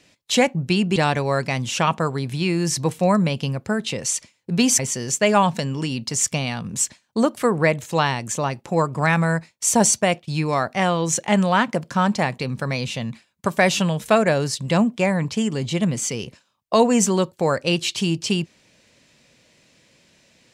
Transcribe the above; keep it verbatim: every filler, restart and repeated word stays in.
Check B B dot org and shopper reviews before making a purchase. Besides, they often lead to scams. Look for red flags like poor grammar, suspect U R Ls, and lack of contact information. Professional photos don't guarantee legitimacy. Always look for H T T P